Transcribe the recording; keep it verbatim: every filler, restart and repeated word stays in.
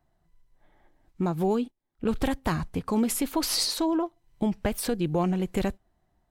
Ma voi lo trattate come se fosse solo un pezzo di buona letteratura.